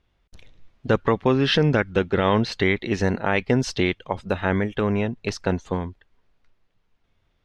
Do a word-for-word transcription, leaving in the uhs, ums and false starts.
The proposition that the ground state is an eigenstate of the Hamiltonian is confirmed.